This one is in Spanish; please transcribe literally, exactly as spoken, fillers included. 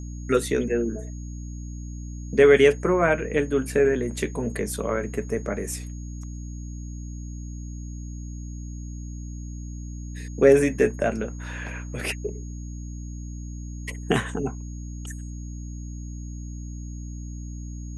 Explosión de dulce. Deberías probar el dulce de leche con queso, a ver qué te parece. Puedes intentarlo. Ok.